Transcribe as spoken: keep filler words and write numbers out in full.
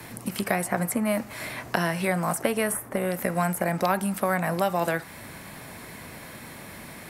If you guys haven't seen it, uh, here in Las Vegas, they're the ones that I'm blogging for, and I love all their